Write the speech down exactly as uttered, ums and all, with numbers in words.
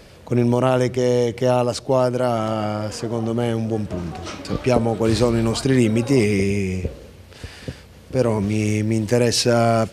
Con il morale che, che ha la squadra, secondo me è un buon punto. Sappiamo quali sono i nostri limiti, però mi, mi interessa